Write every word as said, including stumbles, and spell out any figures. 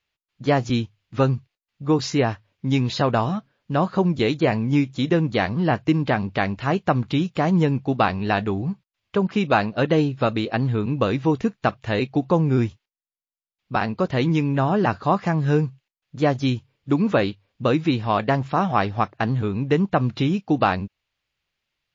Gia gì, vâng, Gosia, nhưng sau đó, nó không dễ dàng như chỉ đơn giản là tin rằng trạng thái tâm trí cá nhân của bạn là đủ, trong khi bạn ở đây và bị ảnh hưởng bởi vô thức tập thể của con người. Bạn có thể nhưng nó là khó khăn hơn. Gia gì, đúng vậy, bởi vì họ đang phá hoại hoặc ảnh hưởng đến tâm trí của bạn.